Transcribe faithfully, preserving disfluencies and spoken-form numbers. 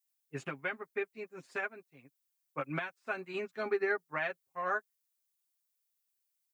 It's November fifteenth and seventeenth, but Mats Sundin's going to be there, Brad Park,